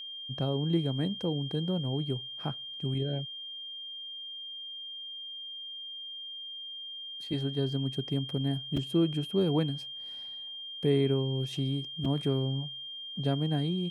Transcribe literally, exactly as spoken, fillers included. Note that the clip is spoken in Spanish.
Dado un ligamento o un tendón, obvio. Ja, yo hubiera, sí, eso ya es de mucho tiempo, nea. Yo estuve, yo estuve de buenas, pero sí, no, yo llamen ahí,